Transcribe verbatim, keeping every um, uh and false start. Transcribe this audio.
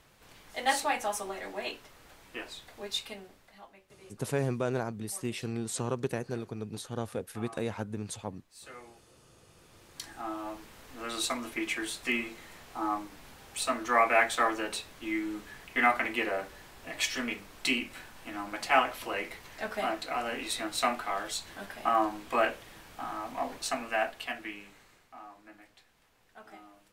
And that's why it's also lighter weight. Yes. Which can help make the days. انت فاهم بقى نلعب بلاي ستيشن، السهرات بتاعتنا اللي كنا بنسهرها في في بيت اي حد من صحابنا. So um, those are some of the features. The um, some drawbacks are that you you're not going to get a extremely deep, you know, metallic flake. Okay. Uh, uh, that you see on some cars. Okay. Um, but um, some of that can be uh, mimicked. Okay. Um,